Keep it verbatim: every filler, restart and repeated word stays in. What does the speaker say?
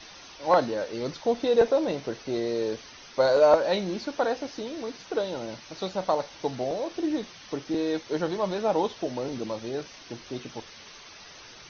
Olha, eu desconfiaria também, porque a, a início parece assim muito estranho, né? Mas se você fala que ficou bom, eu acredito. Porque eu já vi uma vez arroz com manga, uma vez, que eu fiquei tipo,